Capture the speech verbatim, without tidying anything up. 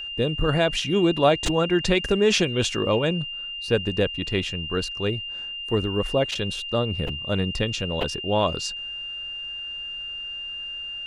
"Then perhaps you would like to undertake the mission, Mister Owen," said the deputation briskly, for the reflection stung him, unintentional as it was.